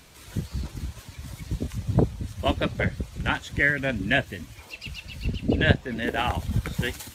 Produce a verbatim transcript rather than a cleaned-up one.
Walk up there. Not scared of nothing. Nothing at all. See?